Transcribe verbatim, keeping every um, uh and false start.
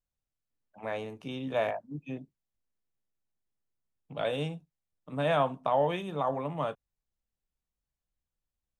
thằng này thằng kia đi làm vậy. Anh thấy không, tối lâu lắm rồi.